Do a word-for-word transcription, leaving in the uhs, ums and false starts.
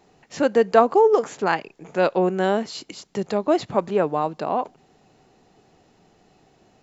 So the doggo looks like the owner sh the doggo is probably a wild dog